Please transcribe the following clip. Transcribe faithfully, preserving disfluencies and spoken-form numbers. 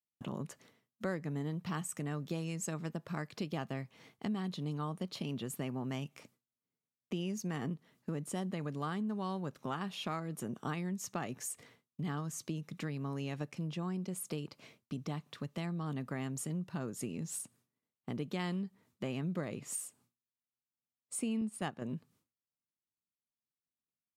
Bergman and Pasquino gaze over the park together, imagining all the changes they will make. These men, who had said they would line the wall with glass shards and iron spikes, now speak dreamily of a conjoined estate bedecked with their monograms in posies. And again, they embrace. Scene seven.